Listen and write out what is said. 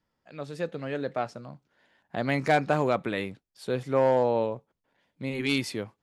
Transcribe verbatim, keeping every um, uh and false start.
No sé si a tu novio le pasa, ¿no? A mí me encanta jugar Play. Eso es lo... mi vicio.